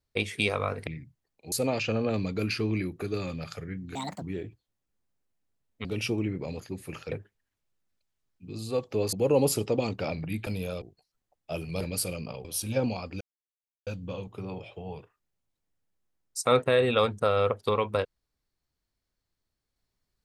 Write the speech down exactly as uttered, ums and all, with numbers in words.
تعيش فيها بعد كده. مم. بس انا عشان انا مجال شغلي وكده انا خريج طبيعي. مجال شغلي بيبقى مطلوب في الخارج. بالظبط. بس بره مصر طبعا كامريكا يا المانيا مثلا، او بس ليها معادلات بقى وكده وحوار. بس أنا متهيألي لو أنت رحت أوروبا